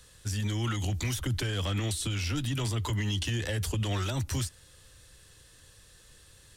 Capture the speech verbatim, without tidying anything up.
Zino, le groupe Mousquetaires annonce jeudi dans un communiqué être dans l'impossibilité